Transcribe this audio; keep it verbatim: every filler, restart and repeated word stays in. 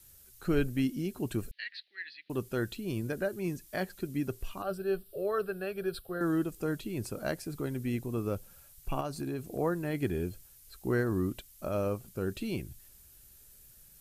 could be equal to, if x squared is equal to thirteen, that, that means x could be the positive or the negative square root of thirteen. So x is going to be equal to the positive or negative square root of thirteen.